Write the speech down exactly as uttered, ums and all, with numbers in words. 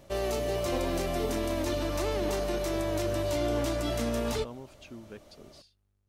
Sum of two vectors.